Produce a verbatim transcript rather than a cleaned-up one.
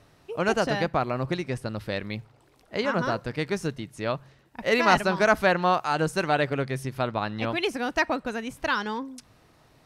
Ho notato che parlano quelli che stanno fermi. E io uh-huh. ho notato che questo tizio è, è rimasto ancora fermo ad osservare quello che si fa al bagno. E quindi secondo te è qualcosa di strano?